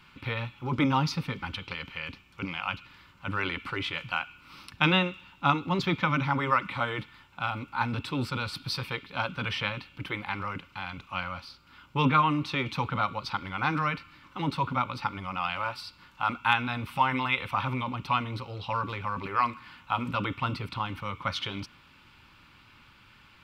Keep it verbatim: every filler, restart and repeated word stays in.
appear. It would be nice if it magically appeared, wouldn't it? I'd, I'd really appreciate that. And then um, once we've covered how we write code um, and the tools that are specific, uh, that are shared between Android and iOS, we'll go on to talk about what's happening on Android, and we'll talk about what's happening on iOS. Um, and then finally, if I haven't got my timings all horribly, horribly wrong, um, there'll be plenty of time for questions.